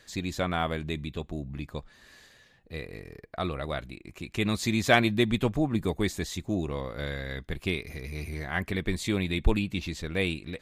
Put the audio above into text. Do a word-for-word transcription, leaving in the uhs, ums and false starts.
si risanava il debito pubblico. Eh, allora guardi, che, che non si risani il debito pubblico questo è sicuro, eh, perché eh, anche le pensioni dei politici, se lei le,